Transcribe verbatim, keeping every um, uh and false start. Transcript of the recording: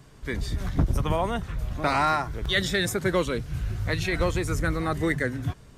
pięć. Zadowolony? Tak. Ja dzisiaj niestety gorzej. Ja dzisiaj gorzej ze względu na dwójkę.